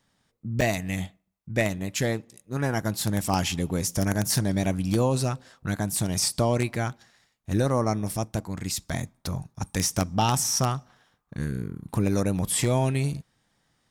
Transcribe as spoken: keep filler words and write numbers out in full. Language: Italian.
Bene, bene, cioè non è una canzone facile questa, è una canzone meravigliosa, una canzone storica e loro l'hanno fatta con rispetto, a testa bassa, eh, con le loro emozioni.